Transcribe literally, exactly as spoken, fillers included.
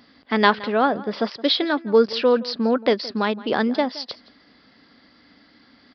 And after all, the suspicion of Bulstrode's motives might be unjust.